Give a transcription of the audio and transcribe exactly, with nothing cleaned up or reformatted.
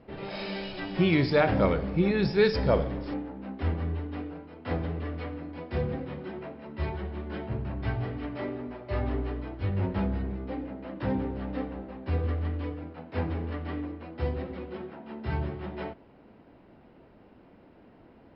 He used that color. He used this color.